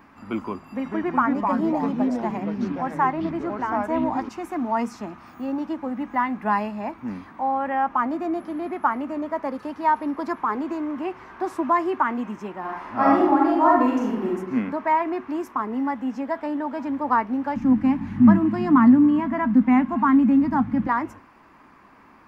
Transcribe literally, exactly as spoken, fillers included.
बिल्कुल बिल्कुल भी पानी कहीं नहीं बचता है। और सारे मेरे जो प्लांट्स हैं वो अच्छे से मॉइस्ट हैं, ये नहीं कि कोई भी प्लांट ड्राई है। और पानी देने के लिए भी पानी देने का तरीके कि आप इनको जब पानी देंगे तो सुबह ही पानी दीजिएगा, अर्ली मॉर्निंग और लेट इवनिंग। दोपहर में प्लीज़ पानी मत दीजिएगा। कई लोग हैं जिनको गार्डनिंग का शौक है पर उनको ये मालूम नहीं है अगर आप दोपहर को पानी देंगे तो आपके प्लांट्स